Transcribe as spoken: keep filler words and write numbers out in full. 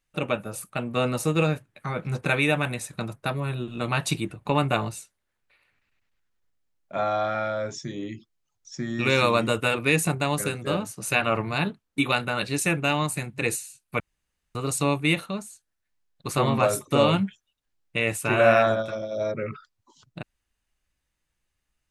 Cuatro patas. Cuando nosotros, a ver, nuestra vida amanece, cuando estamos en lo más chiquito, ¿cómo andamos? Ah, sí, sí, Luego, cuando sí, atardece, andamos creo en que dos, o sea, normal. Y cuando anochece, andamos en tres. Porque nosotros somos viejos, con usamos bastón. bastón. Exacto. Claro.